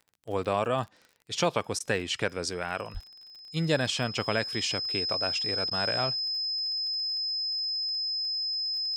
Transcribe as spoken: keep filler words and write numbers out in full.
oldalra, és csatlakozz te is kedvező áron. Ingyenesen csak a legfrissebb két adást éred már el.